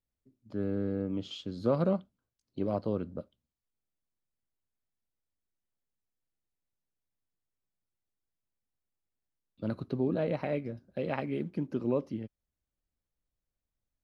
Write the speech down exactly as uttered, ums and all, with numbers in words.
ده مش الزهرة، يبقى عطارد بقى. ما انا كنت بقول اي حاجة اي حاجة، يمكن تغلطي.